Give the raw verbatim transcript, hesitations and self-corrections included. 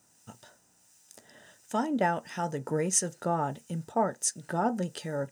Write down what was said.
up. Find out how the grace of God imparts godly character